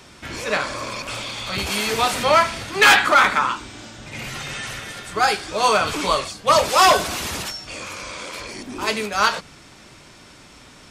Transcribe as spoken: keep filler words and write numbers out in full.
Sit down. Oh, you, you want some more? Nutcracker! That's right. Whoa, that was close. Whoa, whoa! I do not